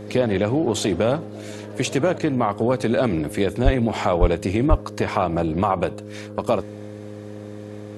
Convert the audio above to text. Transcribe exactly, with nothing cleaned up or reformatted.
كان له أصيب في اشتباك مع قوات الأمن في أثناء محاولتهما اقتحام المعبد. وقالت